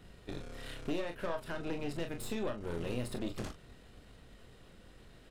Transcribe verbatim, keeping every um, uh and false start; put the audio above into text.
The aircraft handling is never too unruly as to be